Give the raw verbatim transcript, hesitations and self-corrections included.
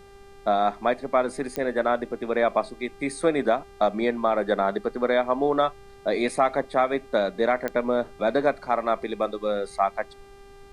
මෛත්‍රීපාල සිරිසේන ජනාධිපතිවරයා පසුගිය තිස් වෙනිදා මියන්මාර ජනාධිපතිවරයා හමු වුණා. ඒ සාකච්ඡාවෙත් දෙරටටම වැදගත් කාරණා පිළිබඳව සාකච්ඡා